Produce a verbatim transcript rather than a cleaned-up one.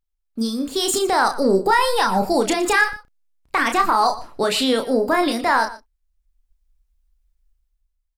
您贴心的五官养护专家。大家好，我是五官灵的